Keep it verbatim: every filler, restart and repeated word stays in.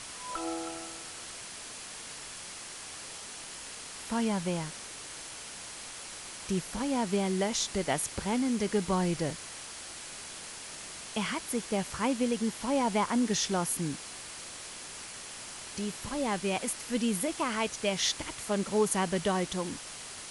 Feuerwehr. Die Feuerwehr löschte das brennende Gebäude. Er hat sich der Freiwilligen Feuerwehr angeschlossen. Die Feuerwehr ist für die Sicherheit der Stadt von großer Bedeutung.